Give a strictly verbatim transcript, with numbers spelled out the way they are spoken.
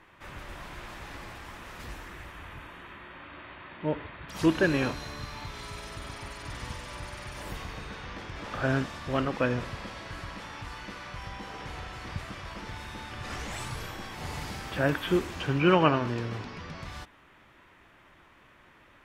어? 롯데네요. 과연 뭐가 나올까요? 자익수 전준호가 나오네요.